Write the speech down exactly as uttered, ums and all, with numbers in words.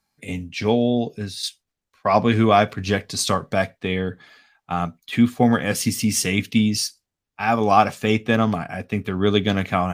And Joel is probably who I project to start back there. Um, two former S E C safeties. I have a lot of faith in them. I, I think they're really going to kind